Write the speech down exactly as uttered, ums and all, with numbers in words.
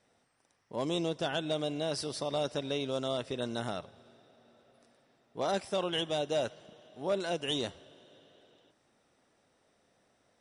ومنه تعلم الناس صلاة الليل ونوافل النهار. وأكثر العبادات والأدعية